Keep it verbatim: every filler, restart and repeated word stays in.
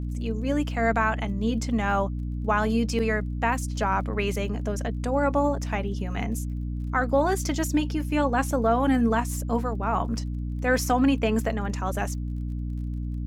that you really care about and need to know while you do your best job raising those adorable tiny humans. Our goal is to just make you feel less alone and less overwhelmed. There are so many things that no one tells us,